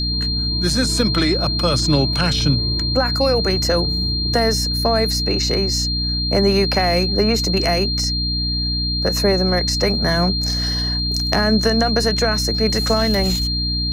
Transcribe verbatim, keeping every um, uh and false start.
This is simply a personal passion. Black oil beetle. There's five species in the U K. There used to be eight, but three of them are extinct now. And the numbers are drastically declining.